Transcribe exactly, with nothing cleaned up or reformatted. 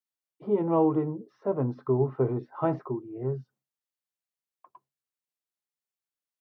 He enrolled in Severn School for his high school years.